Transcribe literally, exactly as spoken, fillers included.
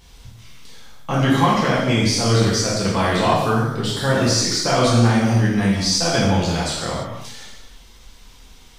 Under contract, meaning sellers have accepted a buyer's offer, there's currently six thousand nine hundred ninety-seven homes in escrow.